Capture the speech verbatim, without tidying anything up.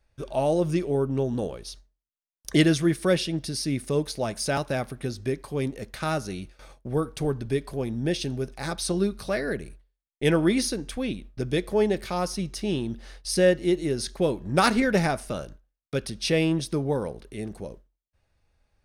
all of the ordinal noise. It is refreshing to see folks like South Africa's Bitcoin Ekazi work toward the Bitcoin mission with absolute clarity. In a recent tweet, the Bitcoin Ekazi team said it is, quote, not here to have fun, but to change the world, end quote.